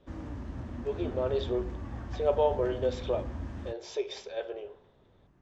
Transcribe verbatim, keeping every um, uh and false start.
Bukit Manis Road, Singapore Mariners' Club, and Sixth Avenue.